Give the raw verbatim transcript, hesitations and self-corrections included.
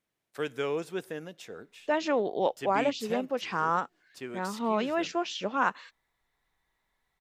For those within the church 但是我我 to 玩的 be 时间不 tempted 长， to 然后因为 excuse them. 说实话，